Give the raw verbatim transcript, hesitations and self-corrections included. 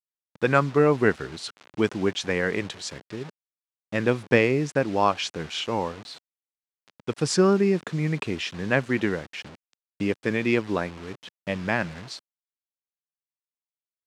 the number of rivers with which they are intersected, and of bays that wash their shores, the facility of communication in every direction, the affinity of language and manners,